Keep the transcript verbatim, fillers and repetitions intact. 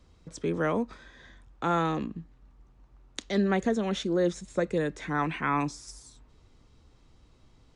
Let's be real. Um, and my cousin, where she lives, it's like in a townhouse